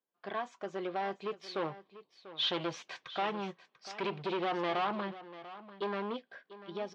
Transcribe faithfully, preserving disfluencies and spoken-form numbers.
Краска заливает лицо, шелест ткани, скрип деревянной рамы, и на миг я